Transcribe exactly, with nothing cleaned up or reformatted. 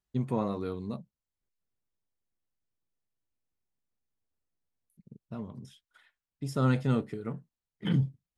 Kim puan alıyor bundan? Tamamdır. Bir sonrakini okuyorum.